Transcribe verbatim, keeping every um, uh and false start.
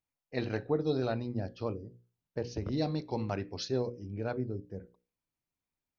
El recuerdo de la Niña Chole perseguíame con mariposeo ingrávido y terco.